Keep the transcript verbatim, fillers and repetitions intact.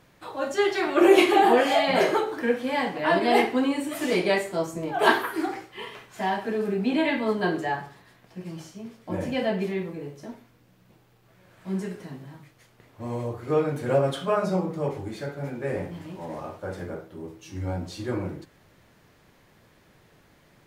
어쩔 줄 모르겠어요. 원래 그렇게 해야 돼요. 왜냐면 본인 스스로 얘기할 수도 없으니까. 자, 그리고 우리 미래를 보는 남자 덕영씨. 어떻게 하다 네. 미래를 보게 됐죠? 언제부터였나요? 어, 그거는 드라마 초반서부터 보기 시작하는데 네. 어, 아까 제가 또 중요한 지령을